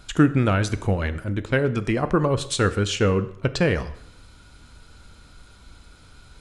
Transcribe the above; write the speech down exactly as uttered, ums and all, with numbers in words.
scrutinized the coin and declared that the uppermost surface showed a tail.